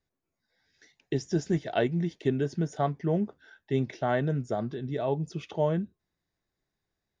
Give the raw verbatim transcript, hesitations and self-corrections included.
Ist es nicht eigentlich Kindesmisshandlung, den Kleinen Sand in die Augen zu streuen?